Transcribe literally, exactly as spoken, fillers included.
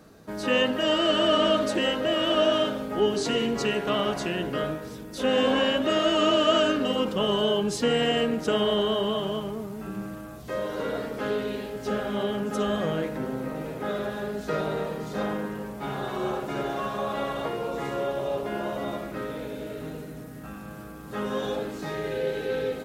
全能全能，无形最高全能，全能如同仙者，将在各人身上，他将无所不能，